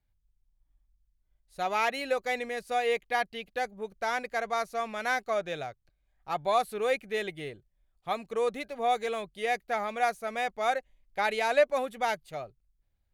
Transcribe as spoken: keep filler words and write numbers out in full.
सवारीलोकनिमे सँ एकटा टिकटक भुगतान करबासँ मना कऽ देलक आ बस रोकि देल गेल। हम क्रोधित भऽ गेलहुँ किएक तँ हमरा समय पर कार्यालय पहुँचबाक छल।